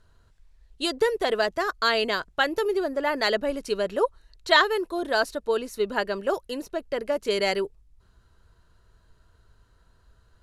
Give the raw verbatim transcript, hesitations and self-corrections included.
యుద్ధం తర్వాత ఆయన పంతొమ్మిది వందల నలభైల చివర్లో ట్రావెన్కోర్ రాష్ట్ర పోలీస్ విభాగంలో ఇన్స్పెక్టర్గా చేరారు.